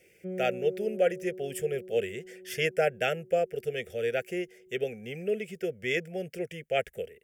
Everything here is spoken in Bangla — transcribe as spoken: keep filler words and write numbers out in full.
তার নতুন বাড়িতে পৌঁছনোর পরে সে তার ডান পা প্রথমে ঘরে রাখে এবং নিম্নলিখিত বেদ মন্ত্রটি পাঠ করে।